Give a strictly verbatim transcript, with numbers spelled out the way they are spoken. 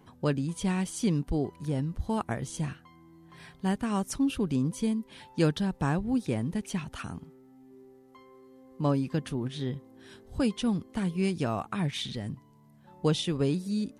我离家信步沿坡而下，来到葱树林间有着白屋檐的教堂。某一个主日，会众大约有二十人，我是唯一